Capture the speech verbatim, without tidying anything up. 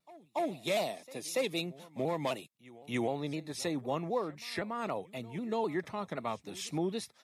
Oh yeah, to saving more money. You only need to say one word, Shimano, and you know you're talking about the smoothest,